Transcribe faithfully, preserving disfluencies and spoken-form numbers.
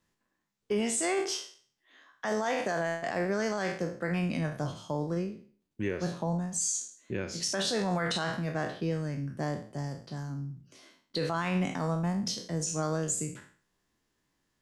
Is it? I like that. I, I really like the bringing in of the holy yes. with wholeness. Yes. Especially when we're talking about healing, that, that um, divine element as well as the